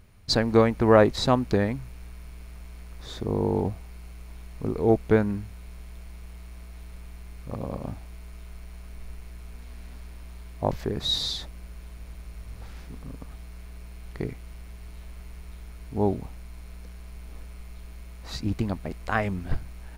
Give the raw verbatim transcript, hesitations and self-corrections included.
So I'm going to write something. So we'll open uh, Office. Okay. Whoa. It's eating up my time.